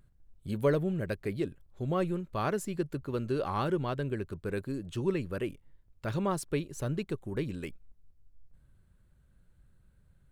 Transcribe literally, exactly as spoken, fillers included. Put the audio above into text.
இவ்வளவும் நடக்கையில், ஹுமாயூன் பாரசீகத்துக்கு வந்து ஆறு மாதங்களுக்குப் பிறகு ஜூலை வரை தஹமாஸ்பை சந்திக்கக் கூட இல்லை.